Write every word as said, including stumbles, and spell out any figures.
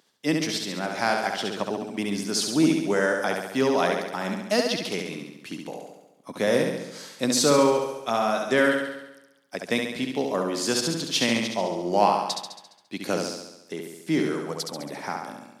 interesting. I've had actually a couple of meetings this week where I feel like I'm educating people, okay? And so uh, there, I think people are resistant to change a lot because they fear what's going to happen.